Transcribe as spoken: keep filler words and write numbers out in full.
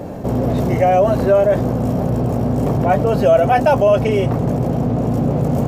Acho que já é onze horas, quase doze horas, mas tá bom aqui.